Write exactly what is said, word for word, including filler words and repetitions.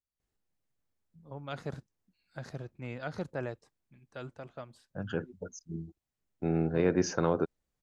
هم اخر اخر اتنين، اخر تلاتة من تالتة لخمسة. آخر بس. مم، هي دي السنوات